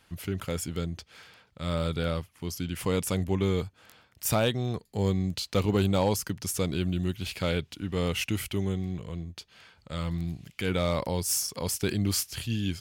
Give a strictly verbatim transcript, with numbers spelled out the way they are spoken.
im Filmkreis-Event, äh, der, wo sie die Feuerzangenbowle zeigen, und darüber hinaus gibt es dann eben die Möglichkeit, über Stiftungen und ähm, Gelder aus, aus der Industrie